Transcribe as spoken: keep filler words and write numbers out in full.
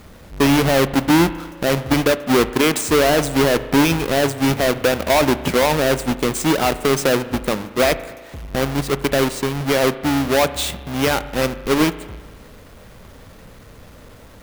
So you have to do and build up your grades. So as we are doing, as we have done all it wrong, as we can see our face has become black, and Miss Okita is saying we have to watch Mia and Eric